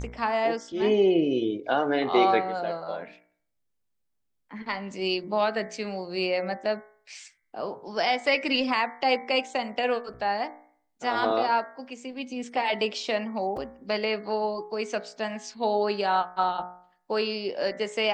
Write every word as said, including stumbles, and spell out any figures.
सिखाया है उसमें। ओके, हाँ मैंने देख रखी है और शाबाश। हाँ जी, बहुत अच्छी मूवी है। मतलब अ, ऐसा एक रिहैब टाइप का एक सेंटर होता है हाँ जहाँ पे हाँ। आपको किसी भी चीज का एडिक्शन हो, भले वो कोई सब्सटेंस हो या कोई अ, जैसे